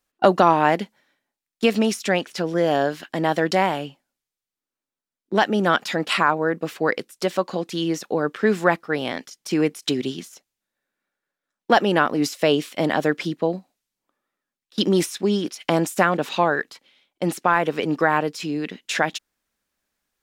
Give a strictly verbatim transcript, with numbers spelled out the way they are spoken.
O God, give me strength to live another day. Let me not turn coward before its difficulties or prove recreant to its duties. Let me not lose faith in other people. Keep me sweet and sound of heart in spite of ingratitude, treachery.